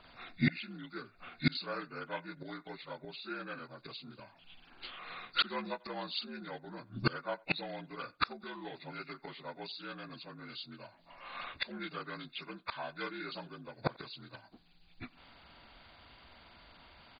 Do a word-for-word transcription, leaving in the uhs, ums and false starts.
이십육 일 이스라엘 내각이 모일 것이라고 씨엔엔에 밝혔습니다. 필연 협정안 승인 여부는 내각 구성원들의 표결로 정해질 것이라고 씨엔엔은 설명했습니다. 총리 대변인 측은 가결이 예상된다고 밝혔습니다.